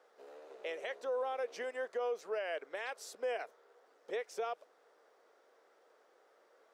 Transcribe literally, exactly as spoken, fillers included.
And Hector Arana Junior goes red. Matt Smith picks up